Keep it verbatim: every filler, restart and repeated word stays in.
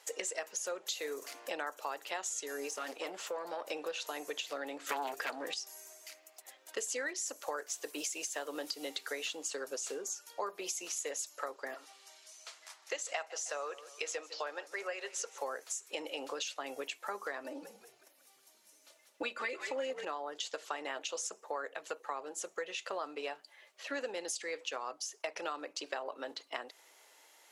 This is episode two in our podcast series on informal English language learning for newcomers. The series supports the B C Settlement and Integration Services, or B C S I S program. This episode is employment-related supports in English language programming. We gratefully acknowledge the financial support of the Province of British Columbia through the Ministry of Jobs, Economic Development, and